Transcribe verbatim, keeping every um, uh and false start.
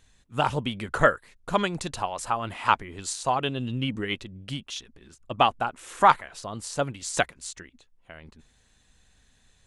That'll be Gurkirk, coming to tell us how unhappy his sodden and inebriated geekship is about that fracas on seventy-second Street, Harrington.